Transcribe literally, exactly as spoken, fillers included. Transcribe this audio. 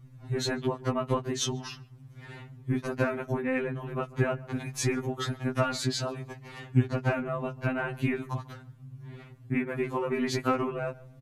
ja sen tuottama totisuus. Yhtä täynnä kuin eilen olivat teatterit, sirkukset ja tanssisalit, yhtä täynnä ovat tänään kirkot. Viime viikolla vilisi kaduilla ja